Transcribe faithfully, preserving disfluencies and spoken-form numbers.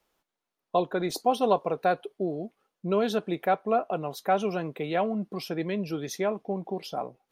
El que disposa l'apartat u no és aplicable en els casos en què hi ha un procediment judicial concursal.